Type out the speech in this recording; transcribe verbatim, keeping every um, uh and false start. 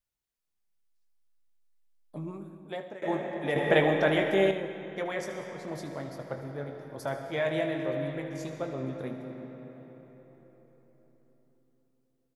Mm, Le, pregun- le preguntaría qué, qué voy a hacer los próximos cinco años a partir de ahorita. O sea, ¿qué haría en el dos mil veinticinco al dos mil treinta?